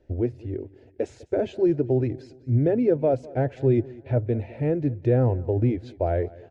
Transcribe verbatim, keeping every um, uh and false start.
with you, especially the beliefs. Many of us actually have been handed down beliefs by